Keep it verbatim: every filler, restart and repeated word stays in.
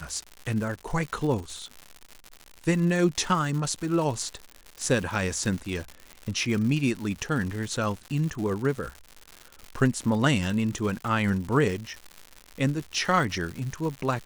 us and are quite close." "Then no time must be lost," said Hyacinthia, and she immediately turned herself into a river, Prince Milan into an iron bridge, and the charger into a black